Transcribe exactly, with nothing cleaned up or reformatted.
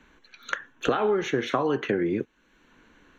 Flowers are solitary